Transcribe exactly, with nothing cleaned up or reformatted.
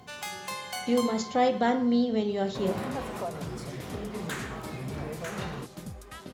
You must try banh mi when you are here.